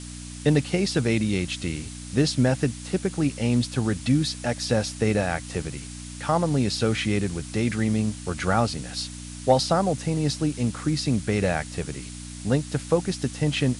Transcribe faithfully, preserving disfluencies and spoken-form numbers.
In the case of A D H D, this method typically aims to reduce excess theta activity, commonly associated with daydreaming or drowsiness, while simultaneously increasing beta activity, linked to focused attention